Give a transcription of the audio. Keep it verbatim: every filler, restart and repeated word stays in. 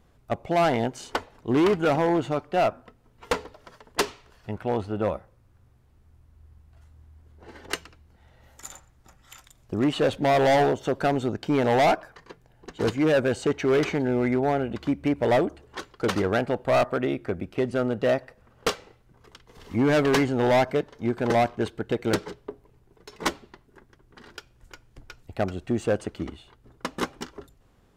appliance, leave the hose hooked up, and close the door. The recessed model also comes with a key and a lock. So if you have a situation where you wanted to keep people out, could be a rental property, could be kids on the deck, you have a reason to lock it, you can lock this particular. It comes with two sets of keys.